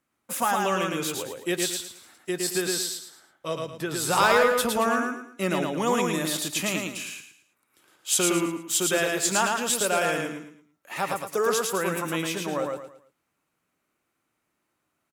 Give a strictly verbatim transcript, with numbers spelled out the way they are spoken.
define learning this way. It's, it's this uh, desire to learn and a willingness to change. So, so that it's not just that I am, have a thirst for information or a